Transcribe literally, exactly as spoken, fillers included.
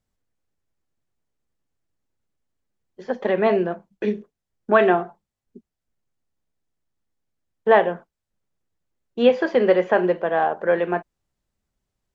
Eso es tremendo. Bueno, claro. Y eso es interesante para problematizar.